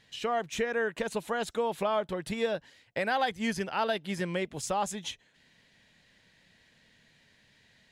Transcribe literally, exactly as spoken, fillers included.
sharp cheddar, queso fresco, flour tortilla, and I like using I like using maple sausage.